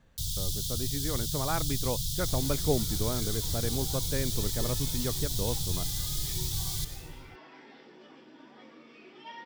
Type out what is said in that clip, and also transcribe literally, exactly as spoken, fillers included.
questa decisione. Insomma, l'arbitro certo ha un bel compito, eh? Deve stare molto attento perché avrà tutti gli occhi addosso, ma